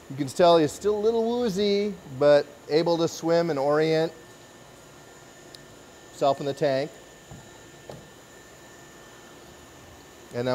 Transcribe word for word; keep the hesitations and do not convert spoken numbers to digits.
You can tell he's still a little woozy, but able to swim and orient himself in the tank.